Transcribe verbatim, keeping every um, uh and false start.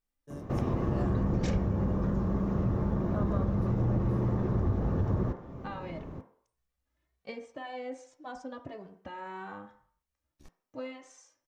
A ver, esta es más una pregunta, pues,